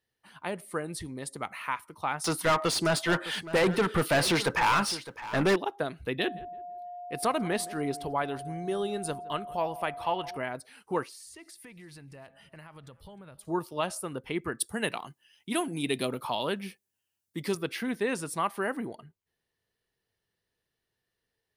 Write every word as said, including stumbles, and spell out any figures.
I had friends who missed about half the classes throughout the semester, begged their professors to pass, and they let them. They did. It's not a mystery as to why there's millions of unqualified college grads who are six figures in debt and have a diploma that's worth less than the paper it's printed on. You don't need to go to college, because the truth is it's not for everyone.